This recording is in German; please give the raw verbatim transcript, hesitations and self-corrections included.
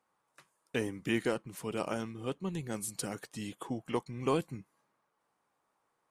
Im Biergarten vor der Alm hört man den ganzen Tag die Kuhglocken läuten.